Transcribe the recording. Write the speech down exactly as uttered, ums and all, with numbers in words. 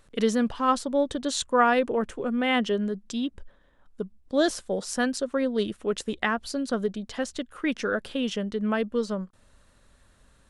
It is impossible to describe or to imagine the deep, the blissful sense of relief which the absence of the detested creature occasioned in my bosom.